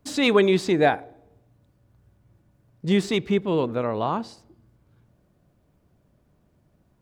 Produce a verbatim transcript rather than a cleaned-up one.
See when you see that? Do you see people that are lost?